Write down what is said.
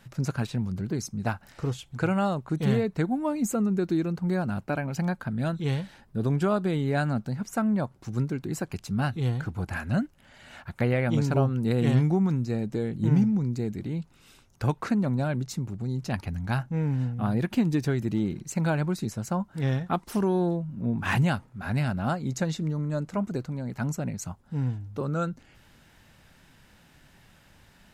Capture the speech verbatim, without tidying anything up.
분석하시는 분들도 있습니다. 그렇습니다. 그러나 그 뒤에 예. 대공황이 있었는데도 이런 통계가 나왔다는 걸 생각하면 예. 노동조합에 의한 어떤 협상력 부분들도 있었겠지만 예. 그보다는 아까 이야기한 인구. 것처럼 예, 예. 인구 문제들, 이민 음. 문제들이 더 큰 영향을 미친 부분이 있지 않겠는가? 음. 아, 이렇게 이제 저희들이 생각을 해볼 수 있어서 예. 앞으로 뭐 만약 만에 하나 이천십육 년 트럼프 대통령이 당선해서 음. 또는